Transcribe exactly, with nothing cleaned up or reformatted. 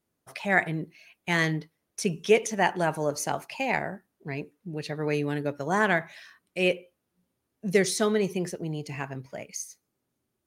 self-care and, and to get to that level of self-care, right? Whichever way you want to go up the ladder, it, there's so many things that we need to have in place.